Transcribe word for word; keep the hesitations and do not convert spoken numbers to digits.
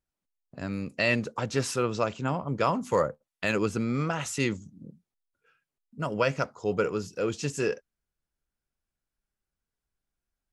Um, and I just sort of was like, you know what, I'm going for it. And it was a massive, not wake up call, but it was, it was just a,